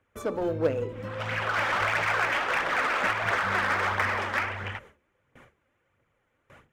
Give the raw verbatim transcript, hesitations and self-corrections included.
possible way.